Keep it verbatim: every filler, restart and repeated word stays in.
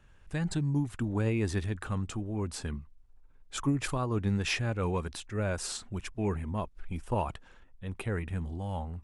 Phantom moved away as it had come towards him. Scrooge followed in the shadow of its dress, which bore him up, he thought, and carried him along.